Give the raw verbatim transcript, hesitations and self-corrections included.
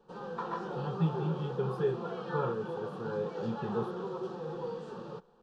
Ah, entendi. Então você. Claro, essa, essa, eu entendo.